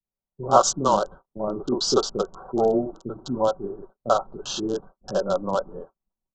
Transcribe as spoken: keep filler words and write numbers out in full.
Last night, my little sister crawled into my bed after she had had a nightmare.